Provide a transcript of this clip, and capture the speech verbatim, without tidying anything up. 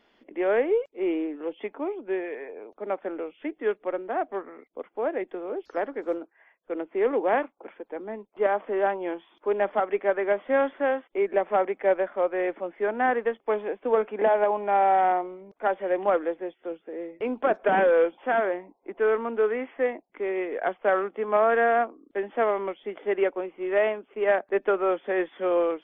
De hoy, y los chicos de, conocen los sitios por andar, por, por fuera y todo eso. Claro que con, conocí el lugar perfectamente. Ya hace años fue una fábrica de gaseosas y la fábrica dejó de funcionar y después estuvo alquilada una casa de muebles de estos de impactados, ¿sabe? Y todo el mundo dice que hasta la última hora pensábamos si sería coincidencia de todos esos